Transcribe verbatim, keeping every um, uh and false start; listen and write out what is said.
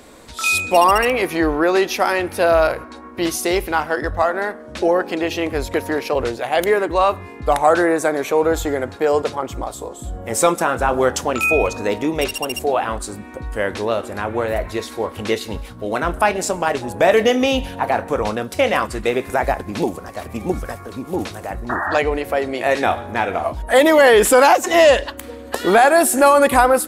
Sparring, if you're really trying to be safe and not hurt your partner, or conditioning because it's good for your shoulders. The heavier the glove, the harder it is on your shoulders, so you're gonna build the punch muscles. And sometimes I wear twenty-fours because they do make twenty-four ounces pair of gloves, and I wear that just for conditioning. But when I'm fighting somebody who's better than me, I gotta put on them ten ounces, baby, because I gotta be moving, I gotta be moving, I gotta be moving, I gotta be moving. Like when you fight me? Uh, no, not at all. Anyway, so that's it. Let us know in the comments